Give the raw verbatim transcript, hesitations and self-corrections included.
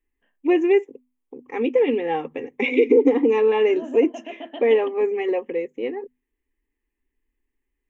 Pues ves, a mí también me daba pena agarrar el Switch, pero pues me lo ofrecieron.